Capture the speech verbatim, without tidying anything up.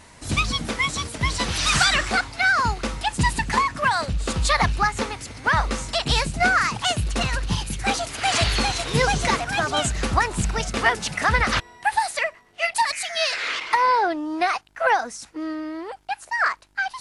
Squish it, squish it, squish it. Buttercup, no! It's just a cockroach. Shut up, Blossom, it's gross. It is not. It's too. Squish it, squish it, squish it. You got it, Bubbles. One squished roach coming up. Professor, you're touching it. Oh, not gross. Hmm.